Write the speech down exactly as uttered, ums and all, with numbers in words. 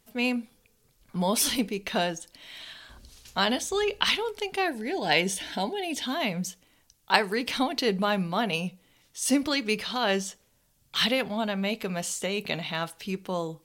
me, mostly because honestly, I don't think I realized how many times I recounted my money simply because I didn't want to make a mistake and have people